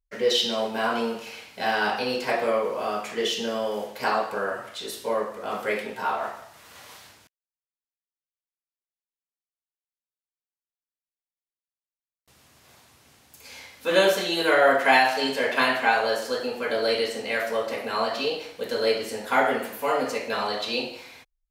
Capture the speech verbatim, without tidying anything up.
Traditional mounting uh, any type of uh, traditional caliper just for uh, braking power. For those of you who are triathletes or time trialists looking for the latest in airflow technology with the latest in carbon performance technology,